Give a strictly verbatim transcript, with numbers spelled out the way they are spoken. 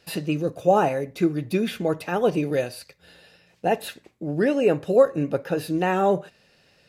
required to reduce mortality risk. That's really important because now